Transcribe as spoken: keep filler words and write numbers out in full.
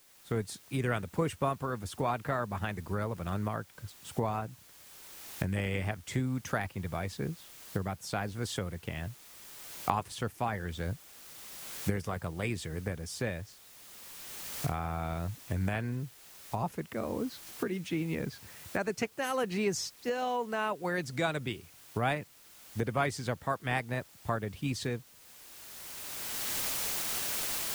So it's either on the push bumper of a squad car or behind the grill of an unmarked squad. And they have two tracking devices. They're about the size of a soda can. Officer fires it. There's like a laser that assists. Uh, and then off it goes. Pretty genius. Now, the technology is still not where it's going to be, right? The devices are part magnet, part adhesive.